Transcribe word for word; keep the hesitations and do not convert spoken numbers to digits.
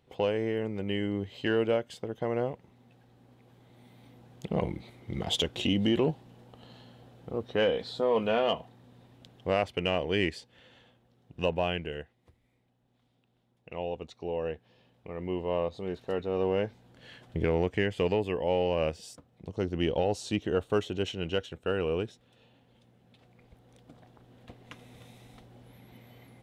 play in the new hero decks that are coming out. Oh, Master Key Beetle. Okay, so now, last but not least, the binder in all of its glory. I'm going to move uh, some of these cards out of the way and get a look here. So those are all, uh, look like to be all secret or first edition Injection Fairy Lilies.